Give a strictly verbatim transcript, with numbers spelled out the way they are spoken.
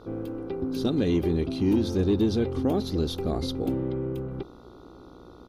Some may even accuse that it is a crossless gospel.